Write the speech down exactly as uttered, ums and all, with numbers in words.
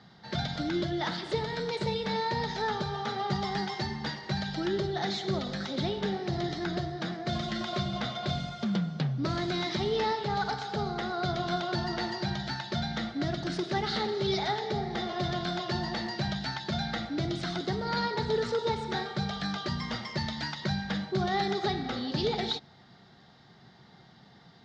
كل الأحزان نسيناها، كل الأشواق هديناها، معنا هيا يا أطفال نرقص فرحا للآمال، نمسح دمعة نغرس بسمة ونغني للأشواق.